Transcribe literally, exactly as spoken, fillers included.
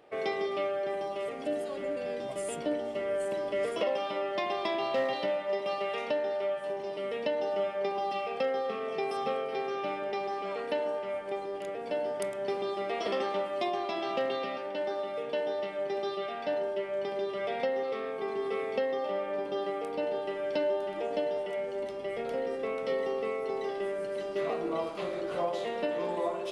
Cotton mouth, cross, blue water.